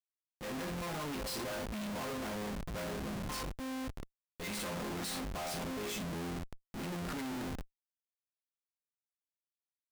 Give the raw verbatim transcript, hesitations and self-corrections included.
And then not only to that, the automatic development based on rules, classification rule, we include